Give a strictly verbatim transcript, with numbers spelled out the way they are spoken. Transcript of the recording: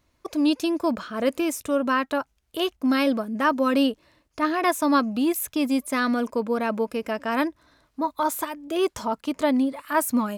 मिटिङको भारतीय स्टोरबाट एक माइलभन्दा बढी टाढासम्म बिस केजी चामलको बोरा बोकेका कारण म असाध्यै थकित र निराश भएँ।